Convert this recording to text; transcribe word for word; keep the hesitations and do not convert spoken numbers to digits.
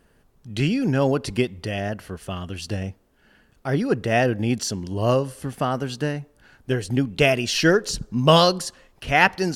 Do you know what to get Dad for Father's Day? Are you a dad who needs some love for Father's Day? There's new daddy shirts, mugs, captain's